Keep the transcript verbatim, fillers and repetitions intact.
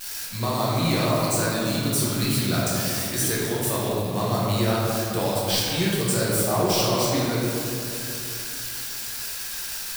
Mamma Mia und seine Liebe zu Griechenland ist der Grund, warum Mamma Mia dort spielt und seine Frau, Schauspielerin